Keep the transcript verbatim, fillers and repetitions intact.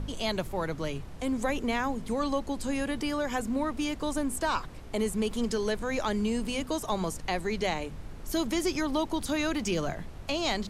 and affordably. And right now, your local Toyota dealer has more vehicles in stock and is making delivery on new vehicles almost every day. So visit your local Toyota dealer and